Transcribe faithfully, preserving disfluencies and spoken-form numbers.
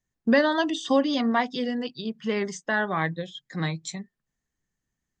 Ben ona bir sorayım. Belki elinde iyi playlistler vardır kına için.